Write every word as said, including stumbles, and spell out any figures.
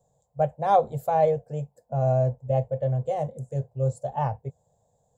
But now if I click uh, the back button again, it will close the app.